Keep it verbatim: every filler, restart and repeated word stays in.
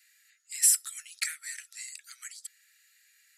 Es cónica, verde, amarilla.